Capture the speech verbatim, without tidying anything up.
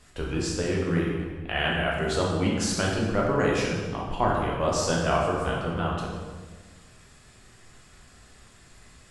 To this they agreed, and after some weeks spent in preparation, a party of us set out for Phantom Mountain.